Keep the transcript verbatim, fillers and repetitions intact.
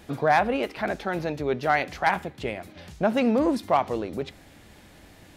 Gravity, it kind of turns into a giant traffic jam. Nothing moves properly, which